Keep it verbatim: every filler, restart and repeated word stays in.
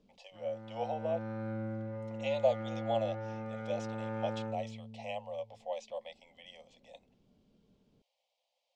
to uh, do a whole lot. And I really want to invest in a much nicer camera before I start making videos again.